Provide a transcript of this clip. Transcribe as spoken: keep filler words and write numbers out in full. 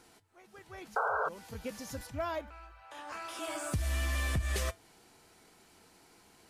Wait, wait, wait! Don't forget to subscribe! I can't